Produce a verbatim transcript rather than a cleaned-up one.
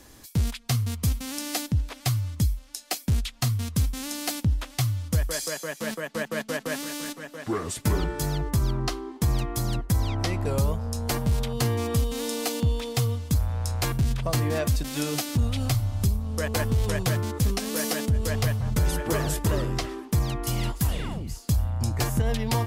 Hey girl, all you have to do is press play. Nunca sabe, mon